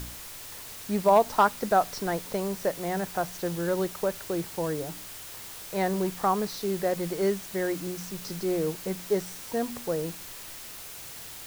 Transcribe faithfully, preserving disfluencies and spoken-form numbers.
You've all talked about tonight things that manifested really quickly for you. And we promise you that it is very easy to do. It is simply